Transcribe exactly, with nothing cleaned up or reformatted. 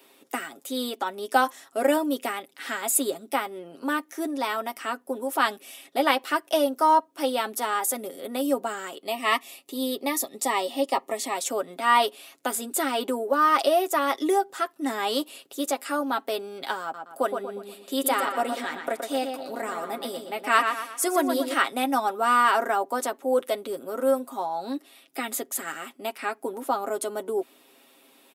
ต่างที่ตอนนี้ก็เริ่มมีการหาเสียงกันมากขึ้นแล้วนะคะคุณผู้ฟังหลายๆพรรคเองก็พยายามจะเสนอนโยบายนะคะที่น่าสนใจให้กับประชาชนได้ตัดสินใจดูว่าเอ๊ะจะเลือกพรรคไหนที่จะเข้ามาเป็นคนที่จะบริหารประเทศของเรานั่นเองนะคะซึ่งวันนี้ค่ะแน่นอนว่าเราก็จะพูดกันถึงเรื่องของการศึกษานะคะคุณผู้ฟังเราจะมาดู